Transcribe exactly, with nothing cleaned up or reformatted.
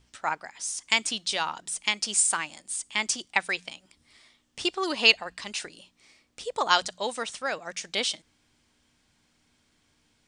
anti-progress, anti-jobs, anti-science, anti-everything. People who hate our country. People out to overthrow our tradition.